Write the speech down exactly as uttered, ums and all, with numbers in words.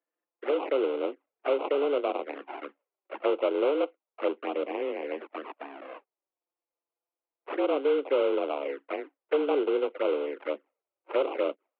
Riesce è il suo nome da ragazza e con quel nome comparirai alla nostra storia. C'era dunque una volta un bambino qualunque, forse